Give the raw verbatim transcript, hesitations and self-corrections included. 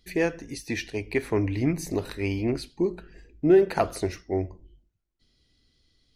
Fährt ist die Strecke von Linz nach Regensburg nur ein Katzensprung.